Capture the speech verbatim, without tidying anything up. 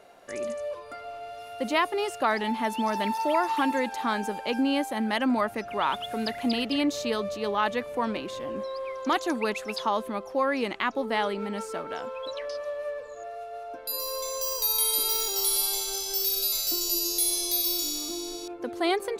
The Japanese garden has more than four hundred tons of igneous and metamorphic rock from the Canadian Shield geologic formation, much of which was hauled from a quarry in Apple Valley, Minnesota. The plants and